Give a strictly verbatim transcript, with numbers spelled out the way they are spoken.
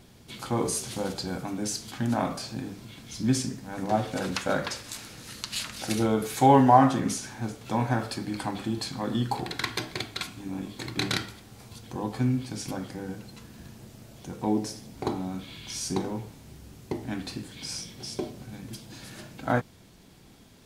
closed, but uh, on this printout it's missing. I like that effect. So the four margins has, don't have to be complete or equal. You know, it could be broken, just like uh, the old uh, seal antique. I